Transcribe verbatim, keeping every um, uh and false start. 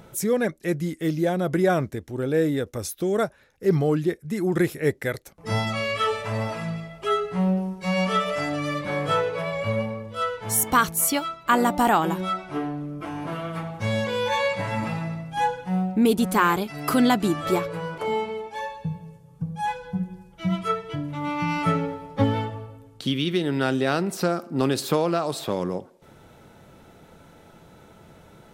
L'azione è di Eliana Briante, pure lei pastora e moglie di Ulrich Eckert. Spazio alla parola. Meditare con la Bibbia. Chi vive in un'alleanza non è sola o solo.